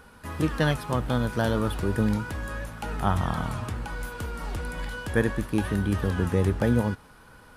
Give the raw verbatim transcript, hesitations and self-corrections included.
Click the next button at lalabas po itong uh, verification dito. Be-verify nyo kung